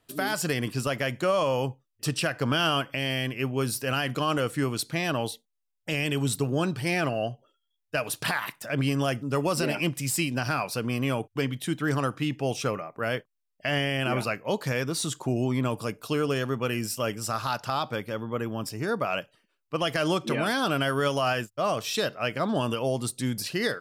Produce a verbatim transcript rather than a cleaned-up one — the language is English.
fascinating because like I go to check him out and it was, and I had gone to a few of his panels and it was the one panel that was packed. I mean, like there wasn't yeah. an empty seat in the house. I mean, you know, maybe two, three hundred people showed up. Right. And yeah. I was like, okay, this is cool. You know, like clearly everybody's like, it's a hot topic. Everybody wants to hear about it. But like I looked yeah. around and I realized, oh shit, like I'm one of the oldest dudes here.